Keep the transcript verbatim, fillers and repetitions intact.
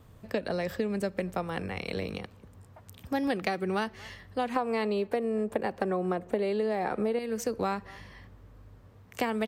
เกิดอะไรขึ้นมันจะเป็นประมาณไหนอะไรเงี้ยมันเหมือนกลายเป็นว่าเราทำงานนี้เป็นเป็นอัตโนมัติไปเรื่อยๆอ่ะไม่ได้รู้สึกว่าการไป